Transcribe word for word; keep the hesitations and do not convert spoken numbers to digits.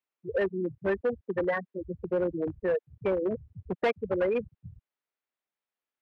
urging the purchase to the National Disability Insurance Scheme. Respectively,